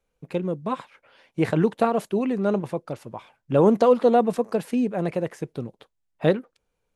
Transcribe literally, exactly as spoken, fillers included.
كلمة بحر يخلوك تعرف تقول ان انا بفكر في بحر. لو انت قلت لا بفكر فيه يبقى انا كده كسبت نقطة. حلو.